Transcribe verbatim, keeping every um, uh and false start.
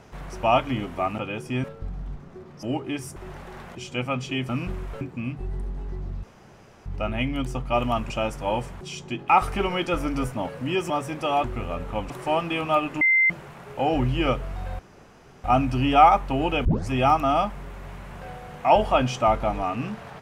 Sparkly gewandert. Der ist hier. Wo ist Stefan Schäfer? Hinten. Dann hängen wir uns doch gerade mal einen Scheiß drauf. Ste Acht Kilometer sind es noch. Wir sind mal das Hinterrad gerannt. Kommt von Leonardo du. Oh, hier. Andriato, der Brasilianer. Auch ein starker Mann.